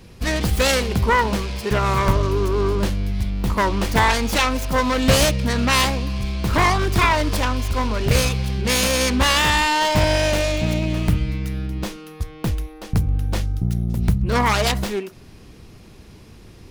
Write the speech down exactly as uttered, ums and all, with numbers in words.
För självkontroll. Kom ta en chans, kom och lek med mig. Kom ta en chans, kom och lek med mig. Nu har jag full